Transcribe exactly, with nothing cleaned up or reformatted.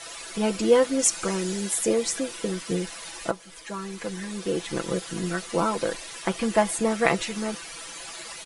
The idea of Miss Brandon seriously thinking of withdrawing from her engagement with Mark Wilder, I confess, never entered my